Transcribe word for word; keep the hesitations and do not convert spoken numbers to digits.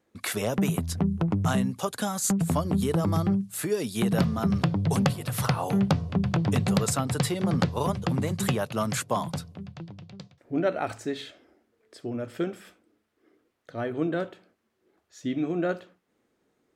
Querbeet. Ein Podcast von jedermann, für jedermann und jede Frau. Interessante Themen rund um den Triathlonsport. hundertachtzig, zweihundertfünf, dreihundert, siebenhundert.